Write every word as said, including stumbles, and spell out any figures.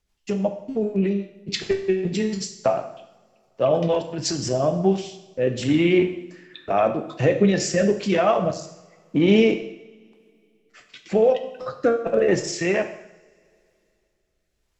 de uma política de Estado. Então, nós precisamos é, de Estado reconhecendo que há uma... e fortalecer